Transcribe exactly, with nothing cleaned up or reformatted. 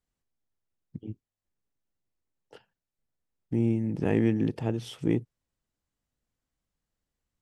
مين مين زعيم الاتحاد السوفيتي؟